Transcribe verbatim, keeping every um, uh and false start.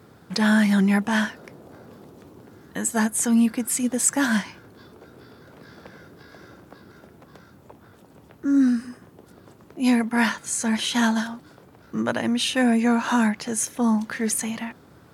Die on your back. Is that so you could see the sky? Mm. Your breaths are shallow, but I'm sure your heart is full, Crusader.